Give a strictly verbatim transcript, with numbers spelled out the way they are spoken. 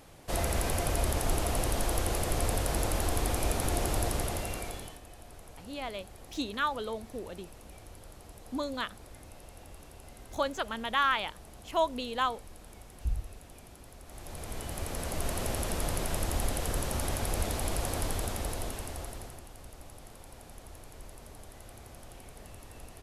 เฮียเลยผีเน่ากับโลงผูอะดิมึงอะพ้นจากมันมาได้อะโชคดีเล่า